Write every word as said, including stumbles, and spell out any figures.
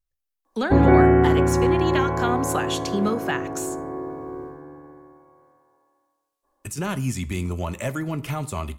Learn more at xfinity.com slash TimoFacts. It's not easy being the one everyone counts on to